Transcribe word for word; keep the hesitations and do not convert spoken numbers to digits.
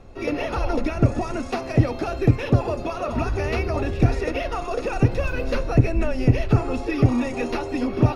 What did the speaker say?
I don't got no partner, suck at your cousin. I'm a baller blocker, ain't no discussion. I'm a cutter, cutter just like an onion. I don't see you niggas, I see you block.